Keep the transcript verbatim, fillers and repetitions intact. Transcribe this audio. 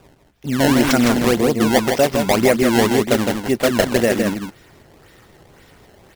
Non izan ez gero, bilaketak baliabide horietan guztietan batera egin.